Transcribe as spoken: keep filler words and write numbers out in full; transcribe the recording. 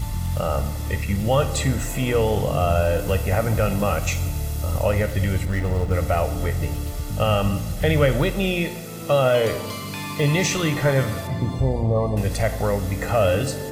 Um, if you want to feel uh, like you haven't done much, uh, all you have to do is read a little bit about Whitney. Um, anyway, Whitney uh, initially kind of became known in the tech world because